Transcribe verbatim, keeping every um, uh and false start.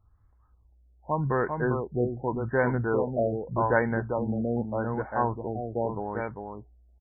Humbert is the progenitor of the dynasty known as the House of Sadoy.